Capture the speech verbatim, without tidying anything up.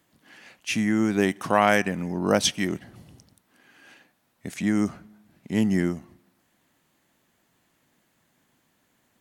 To you they cried and were rescued. If you, in you,